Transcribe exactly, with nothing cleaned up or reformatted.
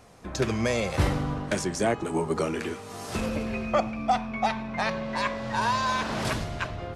to the man. That's exactly what we're gonna do.